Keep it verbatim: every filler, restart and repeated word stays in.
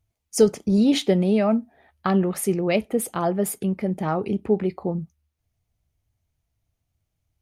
Sut glisch da neon han lur siluettas alvas incantau il publicum.